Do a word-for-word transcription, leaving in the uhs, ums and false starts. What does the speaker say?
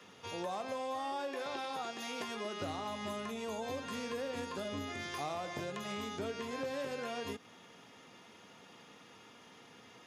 વાલો આયાની વધામણીઓ ધીરે ધન આજની ઘડી રે રડી